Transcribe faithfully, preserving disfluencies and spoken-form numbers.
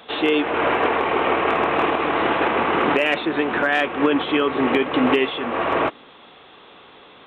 shape. Dash isn't cracked, windshield's in good condition.